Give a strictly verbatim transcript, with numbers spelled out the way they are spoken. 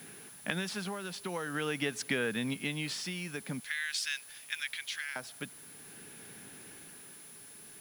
And this is where the story really gets good. And, and you see the comparison and the contrast. But